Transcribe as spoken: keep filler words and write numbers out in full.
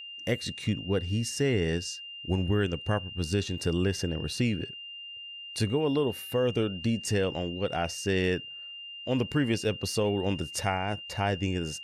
execute what he says when we're in the proper position to listen and receive it. To go a little further detail on what I said on the previous episode on the tithe, tithing is